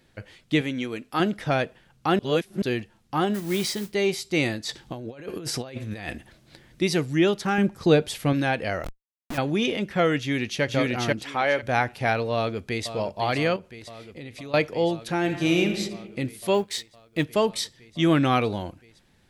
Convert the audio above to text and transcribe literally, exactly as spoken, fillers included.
giving you an uncut, unfiltered, unrecent day stance on what it was like then. These are real-time clips from that era. Now, we encourage you to check out our entire back catalog of baseball audio. And if you like old-time games, and folks, and folks, you are not alone.